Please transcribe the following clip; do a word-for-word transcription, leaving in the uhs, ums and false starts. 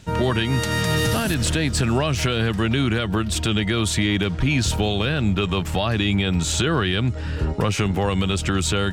Reporting, the United States and Russia have renewed efforts to negotiate a peaceful end to the fighting in Syria. Russian Foreign Minister Sergei